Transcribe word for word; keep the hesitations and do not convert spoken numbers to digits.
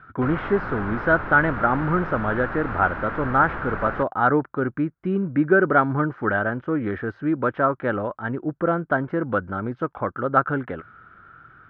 एकुणीसशें सव्वीसांत ताणें ब्राह्मण समाजाचेर भारताचो नाश करपाचो आरोप करपी तीन बिगर ब्राह्मण फुडाऱ्यांचो येसस्वी बचाव केलो आनी उपरांत तांचेर बदनामीचो खटलो दाखल केलो.